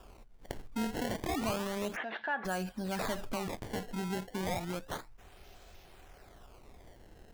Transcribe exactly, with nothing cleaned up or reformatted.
Nie przeszkadzaj, no nie przeszkadzaj, zaszeptał wstyd wizytynowiec.